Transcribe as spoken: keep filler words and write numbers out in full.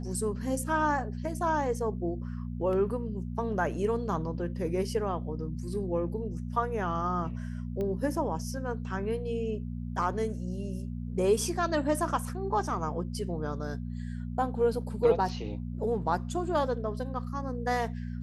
무슨 회사 회사에서 뭐 월급 무팡 나 이런 단어들 되게 싫어하거든. 무슨 월급 무팡이야. 음. 어, 회사 왔으면 당연히 나는 이 내 시간을 회사가 산 거잖아. 어찌 보면은 난 그래서 그걸 맞, 그렇지. 어, 맞춰줘야 된다고 생각하는데